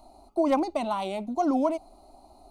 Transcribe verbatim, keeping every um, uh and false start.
กูยังไม่เป็นไรกูก็รู้ดิ